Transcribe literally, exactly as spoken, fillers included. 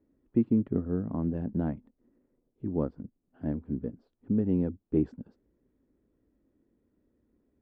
speaking to her on that night, he wasn't, I am convinced, committing a baseness.